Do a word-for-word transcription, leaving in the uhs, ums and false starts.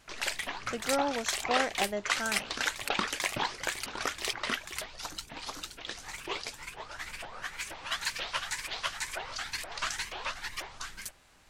The girl was four at the time.